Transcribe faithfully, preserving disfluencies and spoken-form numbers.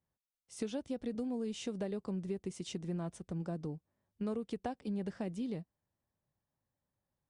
Сюжет я придумала еще в далеком две тысячи двенадцатом году, но руки так и не доходили.